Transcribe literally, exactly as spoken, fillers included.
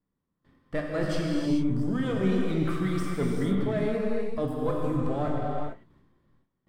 that lets you really increase the replay of what you bought